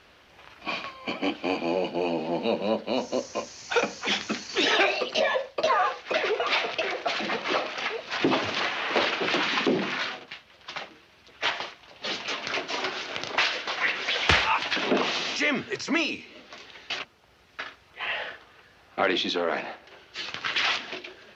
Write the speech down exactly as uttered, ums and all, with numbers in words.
Jim, it's me. Artie, she's all right.